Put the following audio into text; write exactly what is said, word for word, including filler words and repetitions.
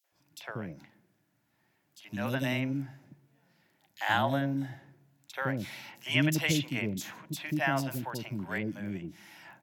Turing. Do you know the name? Alan Turing. The Imitation Game, two thousand fourteen, great movie.